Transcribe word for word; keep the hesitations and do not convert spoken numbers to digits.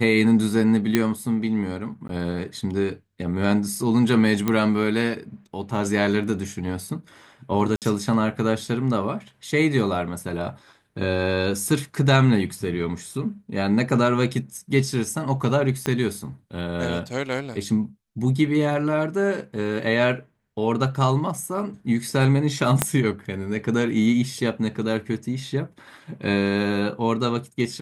Hey'nin düzenini biliyor musun bilmiyorum. Ee, şimdi ya mühendis olunca mecburen böyle o tarz yerleri de düşünüyorsun. Orada çalışan arkadaşlarım da var. Şey diyorlar mesela, e, sırf kıdemle yükseliyormuşsun. Yani ne kadar vakit geçirirsen o kadar yükseliyorsun. Ee, Evet, öyle öyle. e şimdi bu gibi yerlerde e, eğer orada kalmazsan yükselmenin şansı yok. Yani ne kadar iyi iş yap, ne kadar kötü iş yap. e, orada vakit geçirmek